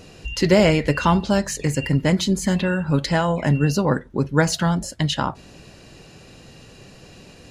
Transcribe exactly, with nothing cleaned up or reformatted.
Today, the complex is a convention center, hotel, and resort with restaurants and shops.